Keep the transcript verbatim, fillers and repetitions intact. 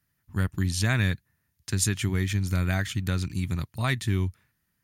represent it to situations that it actually doesn't even apply to,